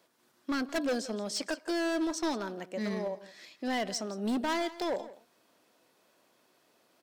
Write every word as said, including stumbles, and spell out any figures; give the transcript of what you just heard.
まあ多分その視覚もそうなんだけど、うん、いわゆるその見栄えと